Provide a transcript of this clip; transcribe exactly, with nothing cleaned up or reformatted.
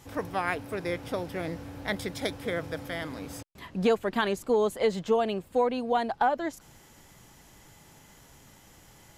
provide for their children and to take care of the families. Guilford County Schools is joining forty-one others